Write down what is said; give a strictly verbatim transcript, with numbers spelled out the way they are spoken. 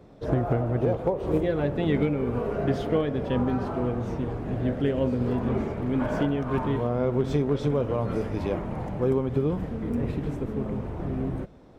Yeah, of course. Again, I think you're going to destroy the Champions Tour this year if you play all the majors, even the senior British. Well, we'll see. We'll see what's wrong this year. What do you want me to do? Actually, just the photo.